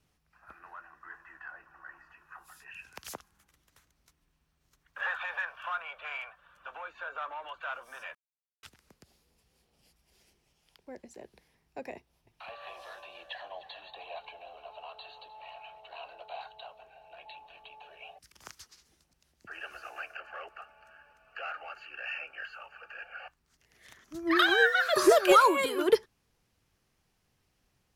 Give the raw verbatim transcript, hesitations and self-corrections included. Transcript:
I'm the one who gripped you tight and raised you from perdition. This isn't funny, Dean. The voice says I'm almost out of minutes. Where is it? Okay. I favor the eternal Tuesday afternoon of an autistic man who drowned in a bathtub in nineteen fifty-three. Freedom is a length of rope. God wants you to hang yourself with it. Whoa, dude!